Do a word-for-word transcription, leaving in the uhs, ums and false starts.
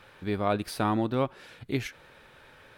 válik számodra, és